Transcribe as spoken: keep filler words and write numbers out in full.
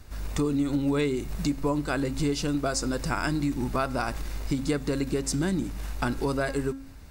Tony Nweye debunked allegations by Senator Andy Uba that he gave delegates money and other irregularities